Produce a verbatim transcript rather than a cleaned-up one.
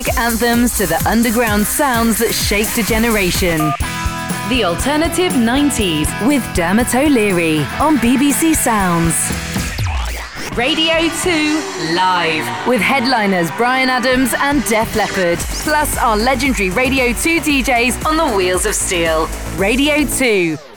Anthems to the underground sounds that shaped a generation. The Alternative nineties with Dermot O'Leary on B B C Sounds. Radio two Live with headliners Bryan Adams and Def Leppard, plus our legendary Radio two D Js on the Wheels of Steel. Radio two.